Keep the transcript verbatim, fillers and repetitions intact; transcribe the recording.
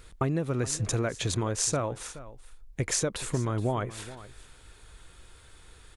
I never listen to lectures myself, except from my wife.